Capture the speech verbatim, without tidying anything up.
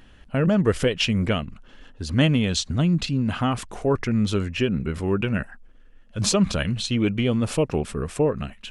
I remember fetching Gun as many as nineteen half-quarterns of gin before dinner, and sometimes he would be on the fuddle for a fortnight.